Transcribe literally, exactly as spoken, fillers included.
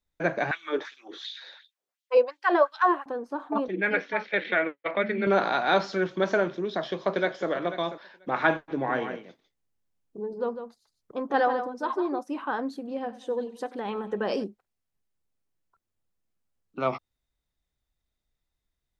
لك أهم من الفلوس. طيب أنت لو بقى هتنصحني إن أنا أستسهل في علاقاتي، إن أنا أصرف مثلا فلوس عشان خاطر أكسب علاقة مع حد معين. بالظبط. أنت لو هتنصحني نصيحة أمشي بيها في شغلي بشكل عام هتبقى إيه؟ لو